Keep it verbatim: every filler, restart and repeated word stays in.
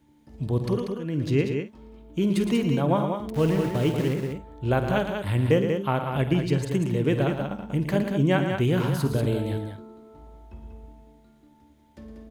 ᱵᱚᱛᱚᱨᱚᱜ ᱠᱟᱹᱱᱟᱹᱧ ᱡᱮ ᱤᱧ ᱡᱩᱫᱤ ᱱᱟᱣᱟ ᱯᱷᱚᱞᱮᱱ ᱵᱟᱭᱤᱠ ᱨᱮ ᱞᱟᱛᱟᱨ ᱦᱮᱱᱰᱮᱞ ᱟᱨ ᱟᱹᱰᱤ ᱡᱟᱹᱥᱛᱤᱧ ᱞᱮᱵᱮᱫᱟ ᱮᱱᱠᱷᱟᱱ ᱤᱧᱟᱹᱜ ᱫᱮᱭᱟ ᱦᱟᱹᱥᱩ ᱫᱟᱲᱮᱭᱟᱹᱧᱟ ᱾